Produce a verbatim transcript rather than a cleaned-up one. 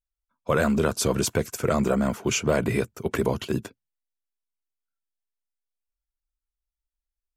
har ändrats av respekt för andra människors värdighet och privatliv.